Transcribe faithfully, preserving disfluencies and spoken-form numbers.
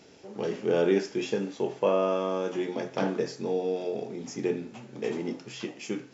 but if we are real situation so far during my time there's no incident that we need to shoot shoot